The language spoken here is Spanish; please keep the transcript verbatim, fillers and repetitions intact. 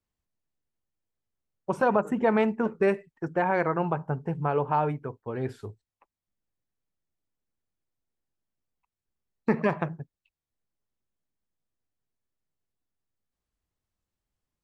O sea, básicamente ustedes, ustedes agarraron bastantes malos hábitos por eso.